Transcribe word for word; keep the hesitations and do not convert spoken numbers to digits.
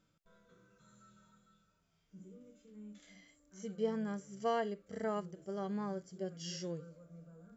тебя назвали правда поломала тебя джой